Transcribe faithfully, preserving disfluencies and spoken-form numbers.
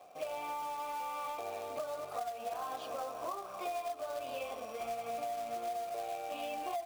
Был кояж, был кухты, был ерзе, и мы